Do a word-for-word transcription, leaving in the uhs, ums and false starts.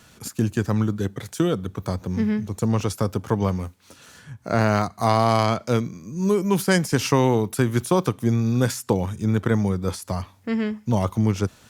скільки там людей працює депутатами, mm-hmm. то це може стати проблемою. А, ну, ну, в сенсі, що цей відсоток, він не сто і не прямує до ста. Mm-hmm. Ну, а комусь же